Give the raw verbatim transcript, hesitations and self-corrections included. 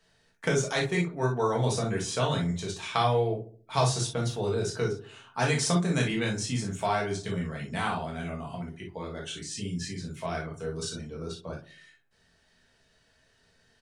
'Cause I think we're we're almost underselling just how how suspenseful it is, 'cause I think something that even season five is doing right now, and I don't know how many people have actually seen season five if they're listening to this, but